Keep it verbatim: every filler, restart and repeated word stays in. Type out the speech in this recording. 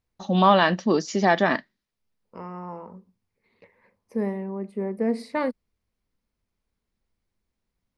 红猫蓝兔七侠传》。哦，对，我觉得上